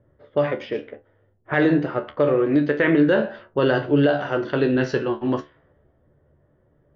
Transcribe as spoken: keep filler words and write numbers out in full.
صاحب شركة، هل انت هتقرر ان انت تعمل ده، ولا هتقول لا هنخلي الناس اللي هم